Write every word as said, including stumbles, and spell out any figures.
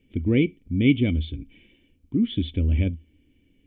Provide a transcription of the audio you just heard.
The great Mae Jemison. Bruce is still ahead.